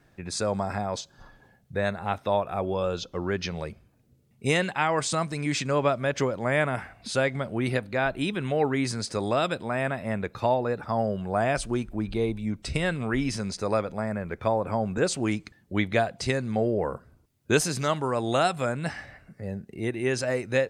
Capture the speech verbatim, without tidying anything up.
to sell my house than I thought I was originally. In our Something You Should Know About Metro Atlanta segment, we have got even more reasons to love Atlanta and to call it home. Last week, we gave you ten reasons to love Atlanta and to call it home. This week, we've got ten more. This is number eleven, and it is a that